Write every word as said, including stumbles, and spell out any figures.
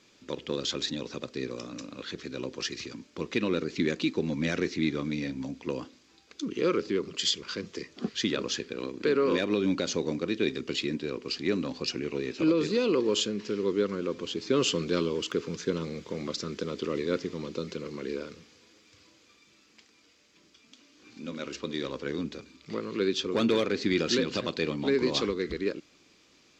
por todas al señor Zapatero, al, al jefe de la oposición. ¿Por qué no le recibe aquí como me ha recibido a mí en Moncloa? Yo recibo muchísima gente. Sí, ya lo sé, pero, pero le hablo de un caso concreto y del presidente de la oposición, don José Luis Rodríguez Zapatero. Los diálogos entre el gobierno y la oposición son diálogos que funcionan con bastante naturalidad y con bastante normalidad, ¿no? No me ha respondido a la pregunta. Bueno, le he dicho lo ¿Cuándo que... va a recibir al señor le... Zapatero en Moncloa? Le he dicho lo que quería.